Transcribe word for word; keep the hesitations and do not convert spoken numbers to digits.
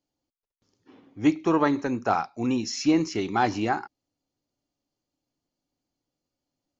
Víctor va intentar unir ciència i màgia.